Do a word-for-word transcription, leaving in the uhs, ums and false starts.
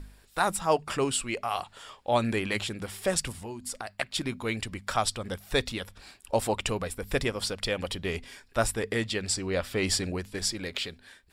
That's how close we are on the election. The first votes are actually going to be cast on the thirtieth of October. It's the thirtieth of September today. That's the urgency we are facing with this election.